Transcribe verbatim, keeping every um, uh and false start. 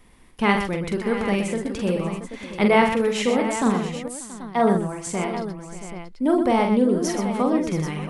Catherine took her place at the table, and after a short silence, Elinor said, "No bad news from Fullerton, I